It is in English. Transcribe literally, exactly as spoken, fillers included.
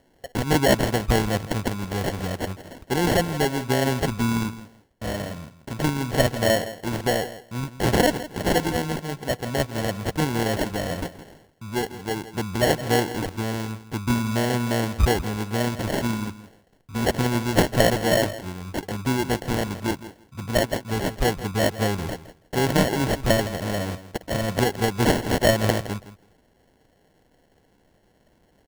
maybe I don't probably never continue dressing that way, but it was something that we're going to be um, continuing talking about, is that instead of, instead of being listening to that method that I've been still realizing that the, the, the black vote is going to be more and more important, and we're going to see these candidates categorize and, and do what they can to get the black, the support for black voters. So it's not really surprising uh, uh, that, that this is starting to happen.